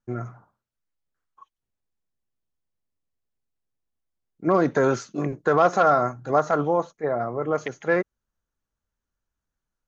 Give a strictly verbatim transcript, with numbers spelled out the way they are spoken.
No. No, y te, te vas a, te vas al bosque a ver las estrellas